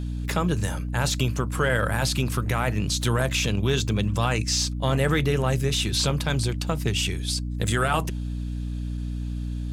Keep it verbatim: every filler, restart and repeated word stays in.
Come to them asking for prayer, asking for guidance, direction, wisdom, advice on everyday life issues. Sometimes they're tough issues. If you're out there